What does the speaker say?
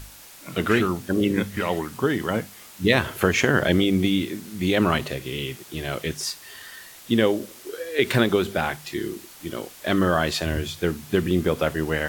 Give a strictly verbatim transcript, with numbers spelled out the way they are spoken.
Agree. Sure, I mean, y'all would agree, right? Yeah, for sure. I mean, the the M R I Tech eight, you know, it's, you know, it kind of goes back to, you know, M R I centers. They're they're being built everywhere.